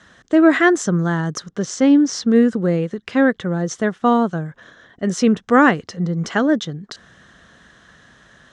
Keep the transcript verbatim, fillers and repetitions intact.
They were handsome lads with the same smooth way that characterized their father, and seemed bright and intelligent.